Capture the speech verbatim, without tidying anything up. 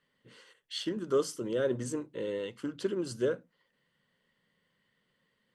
Şimdi dostum yani bizim e, kültürümüzde